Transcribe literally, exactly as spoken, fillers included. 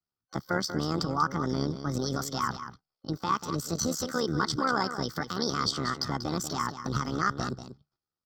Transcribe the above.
The first man to walk on the moon was an Eagle Scout. In fact, it is statistically much more likely for any astronaut to have been a Scout than having not been.